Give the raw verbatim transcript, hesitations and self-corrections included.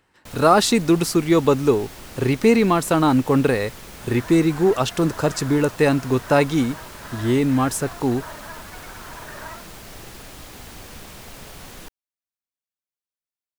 ರಾಶಿ ದುಡ್ಡು ಸುರಿಯೋ ಬದಲು ರಿಪೇರಿ ಮಾಡ್ಸೋಣ ಅನ್ಕೊಂಡ್ರೆ ರಿಪೇರಿಗೂ ಅಷ್ಟೊಂದು ಖರ್ಚು ಬೀಳತ್ತೆ ಅಂತ ಗೊತ್ತಾಗಿ ಏನ್ ಮಾಡ್ಸಕ್ಕೂ